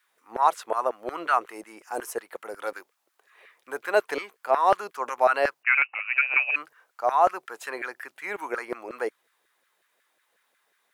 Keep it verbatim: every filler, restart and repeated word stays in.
March மாதம் மூன்றாம் தேதி அனுசரிக்கப்படுகிறது. இந்த தினத்தில் காது தொடர்பான காது பிரச்சனைகளுக்கு தீர்வுகளையும் முன்வை